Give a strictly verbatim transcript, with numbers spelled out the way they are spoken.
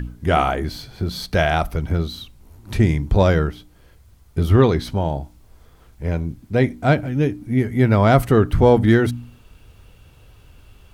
guys, his staff and his team players is really small. And they, I, they, you know, after twelve years,